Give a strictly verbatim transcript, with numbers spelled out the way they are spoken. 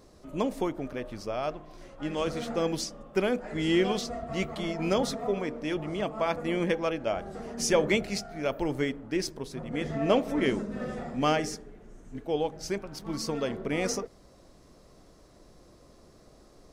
Não foi concretizado e nós estamos tranquilos de que não se cometeu, de minha parte, nenhuma irregularidade. Se alguém quis tirar proveito desse procedimento, não fui eu, mas me coloco sempre à disposição da imprensa.